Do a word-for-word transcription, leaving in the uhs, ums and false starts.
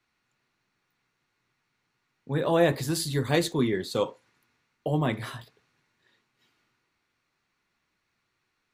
Wait, oh yeah, because this is your high school years. So, oh my God.